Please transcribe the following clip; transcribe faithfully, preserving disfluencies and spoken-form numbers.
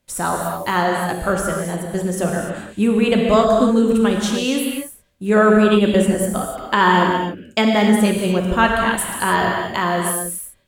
self as a person and as a business owner. You read a book, Who Moved My Cheese? You're reading a business book. Um, and then the same thing with podcasts. Uh, as